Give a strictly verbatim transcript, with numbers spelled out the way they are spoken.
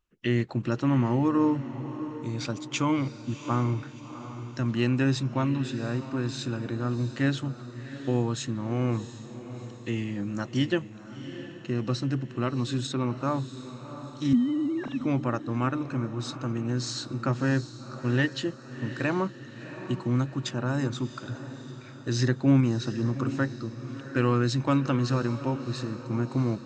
eh, con plátano maduro, eh, salchichón y pan. También de vez en cuando, si hay, pues se le agrega algún queso o si no, eh, natilla, que es bastante popular, no sé si usted lo ha notado. Y como para tomar, lo que me gusta también es un café con leche, con crema y con una cucharada de azúcar. Ese sería como mi desayuno perfecto, pero de vez en cuando también se varía un poco y se come como